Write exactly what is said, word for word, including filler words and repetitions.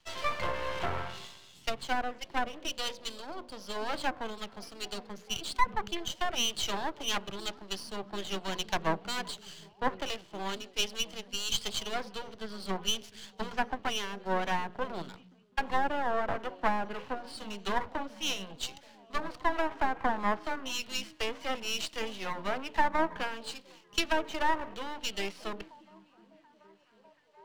sete horas e quarenta e dois minutos. Hoje a coluna Consumidor Consciente está um pouquinho diferente. Ontem a Bruna conversou com Giovanni Cavalcante por telefone, fez uma entrevista, tirou as dúvidas dos ouvintes. Vamos acompanhar agora a coluna. Agora é hora do quadro Consumidor Consciente. Vamos conversar com o nosso amigo e especialista Giovanni Cavalcante, que vai tirar dúvidas sobre